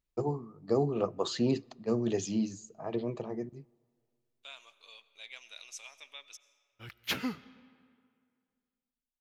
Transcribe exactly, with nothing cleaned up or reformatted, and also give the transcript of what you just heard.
جو جو ل- بسيط، جو لذيذ، عارف انت الحاجات دي. فاهمك اه، لا جامده، انا صراحه بقى بس